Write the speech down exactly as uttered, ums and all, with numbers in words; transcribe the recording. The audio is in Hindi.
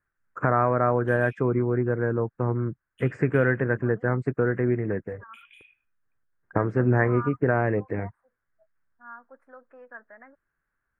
खराब वराब हो जाए या चोरी वोरी कर रहे हैं लोग, तो हम एक सिक्योरिटी रख लेते हैं। हम सिक्योरिटी भी नहीं लेते हैं, हम सिर्फ लहंगे की हाँ किराया लेते हैं। हाँ कुछ लोग तो ये करते हैं ना,